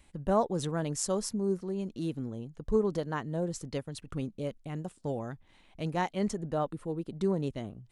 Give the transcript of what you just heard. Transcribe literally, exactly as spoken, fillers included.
The belt was running so smoothly and evenly, the poodle did not notice the difference between it and the floor, and got into the belt before we could do anything.